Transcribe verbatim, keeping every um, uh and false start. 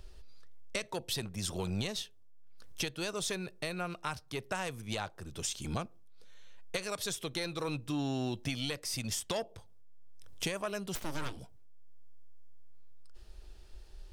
έκοψε τις γωνιές και του έδωσε έναν αρκετά ευδιάκριτο σχήμα. Έγραψε στο κέντρο του τη λέξη stop και έβαλε το στο δρόμο.